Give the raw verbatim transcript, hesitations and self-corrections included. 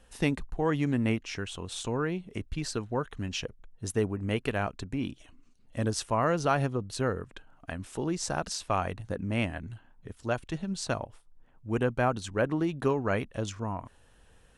think poor human nature so sorry a piece of workmanship as they would make it out to be. And as far as I have observed, I am fully satisfied that man, if left to himself, would about as readily go right as wrong.